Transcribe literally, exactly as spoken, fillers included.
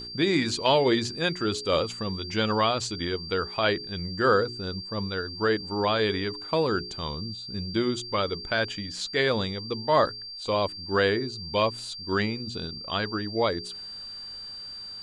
These always interest us from the generosity of their height and girth and from their great variety of colored tones induced by the patchy scaling of the bark, soft grays, buffs, greens, and ivory whites.